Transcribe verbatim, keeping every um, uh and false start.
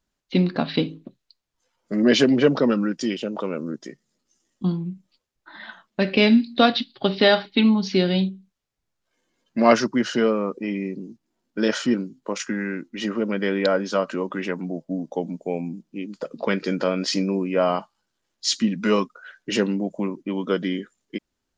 Team café. Mais j'aime, j'aime quand même le thé, j'aime quand même le thé. Hmm. Ok. Toi, tu préfères film ou série? Moi, je préfère et, les films parce que j'ai vraiment des réalisateurs que j'aime beaucoup, comme, comme et, Quentin Tarantino, il y a Spielberg. J'aime beaucoup et regarder